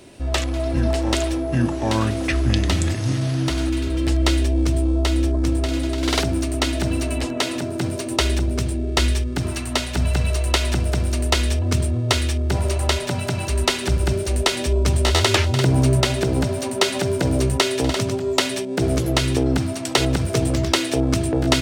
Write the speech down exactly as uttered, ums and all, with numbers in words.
You are, you are dreaming.